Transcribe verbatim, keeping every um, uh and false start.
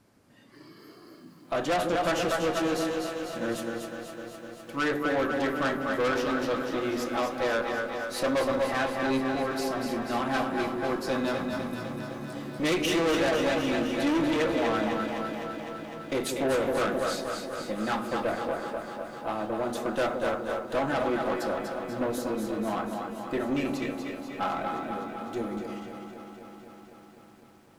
Adjust the pressure switches. There's three or four different versions of these out there. Some of them have bleed ports, some do not have bleed ports in them. Make sure that when you do get one, it's for the furnace and not for ductwork. Uh, the ones for ductwork don't have bleed ports in them. Most of them do not. They don't need to. Uh, doing